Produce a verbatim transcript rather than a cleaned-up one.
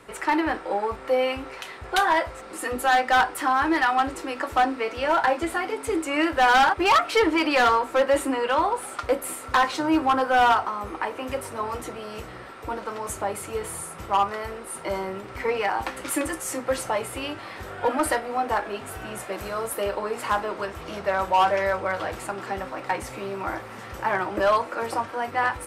It's kind of an old thing, but since I got time and I wanted to make a fun video, I decided to do the reaction video for this noodles. It's actually one of the, um, I think it's known to be one of the most spiciest ramens in Korea. Since it's super spicy, almost everyone that makes these videos, they always have it with either water or like some kind of like ice cream or I don't know, milk or something like that.